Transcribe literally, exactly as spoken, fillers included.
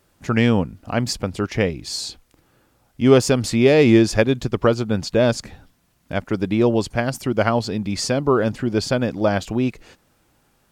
Afternoon. I'm Spencer Chase. U S M C A is headed to the president's desk. After the deal was passed through the House in December and through the Senate last week,